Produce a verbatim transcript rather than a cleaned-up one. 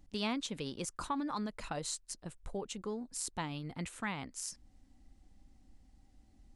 The anchovy is common on the coasts of Portugal, Spain, and France.